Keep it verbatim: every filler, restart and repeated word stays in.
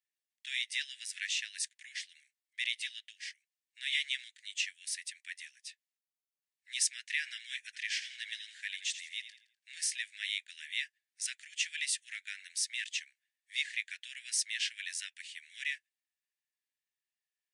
То и дело возвращалась к прошлому, бередила душу, но я не мог ничего с этим поделать. Несмотря на мой отрешенно-меланхоличный вид, мысли в моей голове закручивались ураганным смерчем, вихри которого смешивали запахи моря,